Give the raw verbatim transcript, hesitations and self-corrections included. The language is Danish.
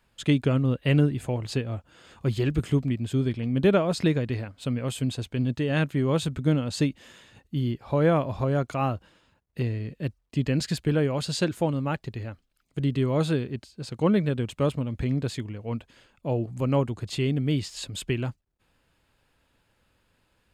måske gøre noget andet i forhold til at, at hjælpe klubben i dens udvikling. Men det, der også ligger i det her, som jeg også synes er spændende, det er, at vi jo også begynder at se i højere og højere grad, øh, at de danske spillere jo også selv får noget magt i det her. Fordi det er jo også et, altså grundlæggende er det jo et spørgsmål om penge, der cirkulerer rundt, og hvornår du kan tjene mest som spiller.